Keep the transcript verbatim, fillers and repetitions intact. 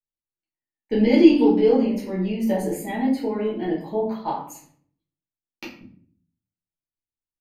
The medieval buildings were used as a sanatorium and a kolkhoz.